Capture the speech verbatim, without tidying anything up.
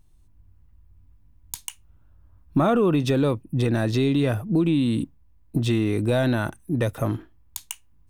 Marori jollof je Najeriya ɓuri je Ghana da kam.